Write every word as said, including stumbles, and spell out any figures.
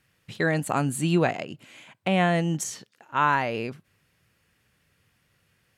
appearance on Z-Way. And I